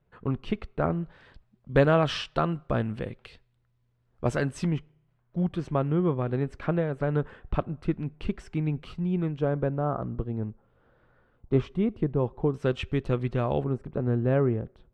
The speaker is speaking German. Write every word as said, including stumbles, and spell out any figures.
und kickt dann Bernal das Standbein weg. Was ein ziemlich gutes Manöver war, denn jetzt kann er seine patentierten Kicks gegen den knienden Giant Bernal anbringen. Der steht jedoch kurze Zeit später wieder auf und es gibt eine Lariat.